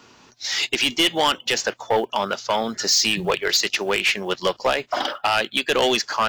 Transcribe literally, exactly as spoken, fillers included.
If you did want just a quote on the phone to see what your situation would look like, uh, you could always contact